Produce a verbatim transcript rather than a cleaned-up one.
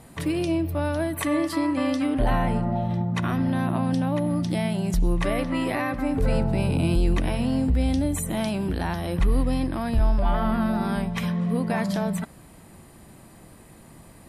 Being for attention and you like, I'm not on no games. Well, baby, I've been peeping and you ain't been the same. Like, who been on your mind? Who got your time?